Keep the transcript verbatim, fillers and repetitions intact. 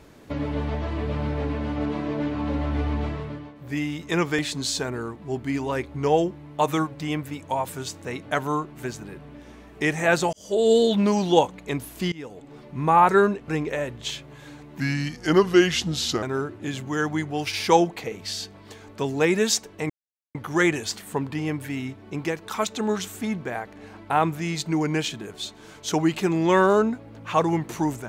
The Innovation Center will be like no other D M V office they ever visited. It has a whole new look and feel, modern and edge. The Innovation Center is where we will showcase the latest and greatest from D M V and get customers' feedback on these new initiatives so we can learn how to improve them.